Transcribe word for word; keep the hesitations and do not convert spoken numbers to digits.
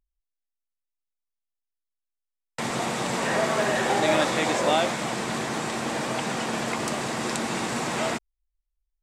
Are they gonna take us live?